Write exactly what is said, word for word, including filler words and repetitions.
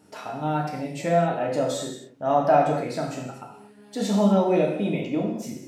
糖啊、甜甜圈啊来教室，然后大家就可以上去拿。这时候呢，为了避免拥挤，